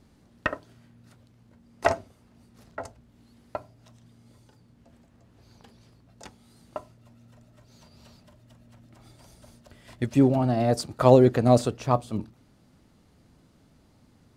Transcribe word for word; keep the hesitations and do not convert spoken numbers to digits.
If you want to add some color, you can also chop some